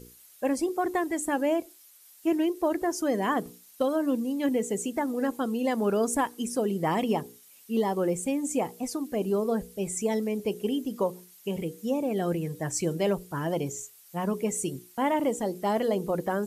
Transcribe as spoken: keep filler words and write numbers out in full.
Pero es importante saber que no importa su edad, todos los niños necesitan una familia amorosa y solidaria, y la adolescencia es un periodo especialmente crítico que requiere la orientación de los padres. Claro que sí. Para resaltar la importancia